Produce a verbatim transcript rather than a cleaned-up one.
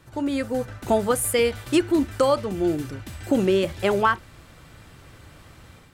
Comigo, com você e com todo mundo. Comer é um ato